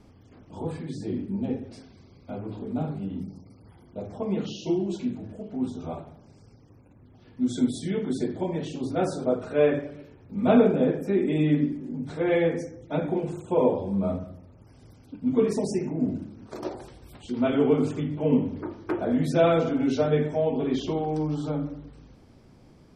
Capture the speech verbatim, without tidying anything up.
refusez net à votre mari la première chose qu'il vous proposera. Nous sommes sûrs que cette première chose-là sera très malhonnête et très inconforme. Nous connaissons ses goûts. Ce malheureux fripon a l'usage de ne jamais prendre les choses